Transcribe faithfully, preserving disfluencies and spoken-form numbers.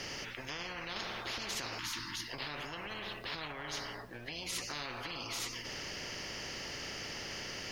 They are not police officers and have limited powers vis-a-vis